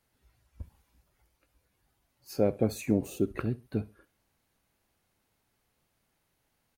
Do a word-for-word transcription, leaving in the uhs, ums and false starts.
Sa passion secrète